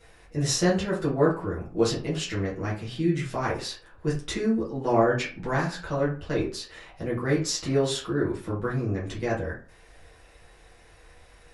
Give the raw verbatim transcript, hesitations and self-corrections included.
In the center of the workroom was an instrument like a huge vise, with two large brass-colored plates and a great steel screw for bringing them together.